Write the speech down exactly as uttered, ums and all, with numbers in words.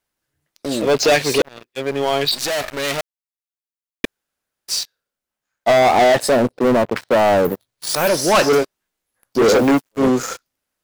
How about Zach McCann? Do you have any wires? Zach, may I have... Uh, I accidentally threw him out the side. Side of what? There's a new move.